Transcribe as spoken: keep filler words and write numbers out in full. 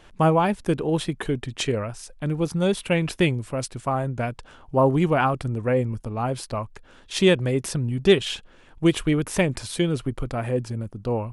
My wife did all she could to cheer us, and it was no strange thing for us to find that, while we were out in the rain with the livestock, she had made some new dish, which we would scent as soon as we put our heads in at the door.